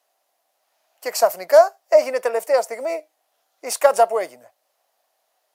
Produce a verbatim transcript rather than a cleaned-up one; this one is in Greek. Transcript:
Και ξαφνικά έγινε τελευταία στιγμή η σκάτζα που έγινε.